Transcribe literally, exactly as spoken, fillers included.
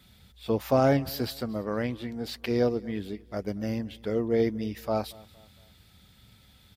Solfaing system of arranging the scale of music by the names do, re, mi, fa, sol.